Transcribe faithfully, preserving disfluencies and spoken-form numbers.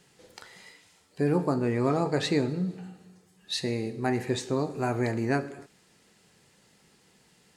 Pero cuando llegó la ocasión, se manifestó la realidad.